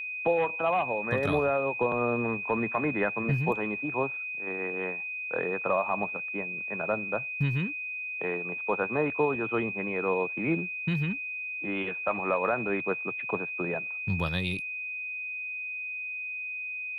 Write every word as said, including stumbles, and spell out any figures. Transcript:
Por trabajo, me Por he trabajo. mudado con, con mi familia, con mi uh-huh. esposa y mis hijos. Eh, eh, trabajamos aquí en, en Aranda. Uh-huh. Eh, mi esposa es médico, yo soy ingeniero civil. Uh-huh. Y estamos laborando y pues los chicos estudiando. Bueno, y